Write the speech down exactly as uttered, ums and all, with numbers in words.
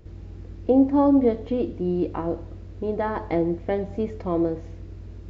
Eng Tow D'Almeida and Francis Thomas